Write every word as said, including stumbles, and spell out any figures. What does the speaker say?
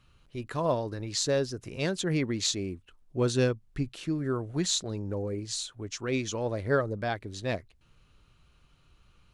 He called, and he says that the answer he received was a peculiar whistling noise which raised all the hair on the back of his neck.